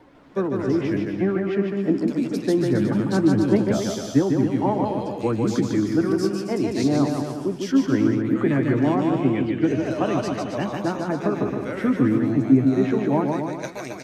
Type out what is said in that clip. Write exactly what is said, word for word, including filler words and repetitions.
Fertilization, aeration, and these things you're not even think of, they'll do all of it. Or you can do literally anything else. With TruGreen, you can have your lawn looking as good as a putting stick. That's not hyperbole. TruGreen is the official lawn.